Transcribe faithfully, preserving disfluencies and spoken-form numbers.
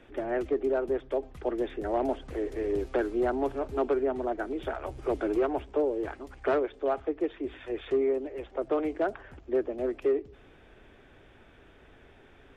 tener que tirar de stock porque si no, vamos, eh, eh, perdíamos, no, no perdíamos la camisa, lo, lo perdíamos todo ya, ¿no? Claro, esto hace que si se sigue esta tónica de tener que